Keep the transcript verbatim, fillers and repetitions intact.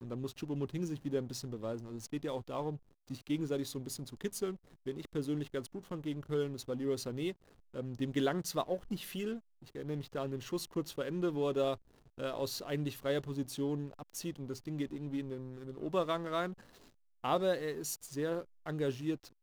Und dann muss Choupo-Moting sich wieder ein bisschen beweisen. Also es geht ja auch darum, sich gegenseitig so ein bisschen zu kitzeln. Wen ich persönlich ganz gut fand gegen Köln, das war Leroy Sané. Ähm, dem gelang zwar auch nicht viel. Ich erinnere mich da an den Schuss kurz vor Ende, wo er da äh, aus eigentlich freier Position abzieht und das Ding geht irgendwie in den, in den Oberrang rein. Aber er ist sehr engagiert